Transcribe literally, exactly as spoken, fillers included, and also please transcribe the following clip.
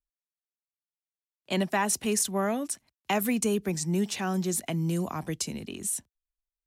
In a fast-paced world, every day brings new challenges and new opportunities.